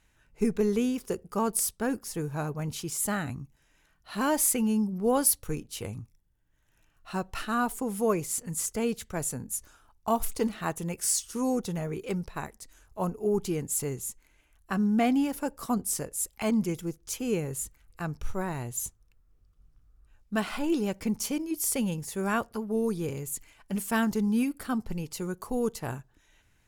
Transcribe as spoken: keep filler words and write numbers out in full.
who believed that God spoke through her when she sang. Her singing was preaching. Her powerful voice and stage presence often had an extraordinary impact on audiences, and many of her concerts ended with tears and prayers. Mahalia continued singing throughout the war years and found a new company to record her.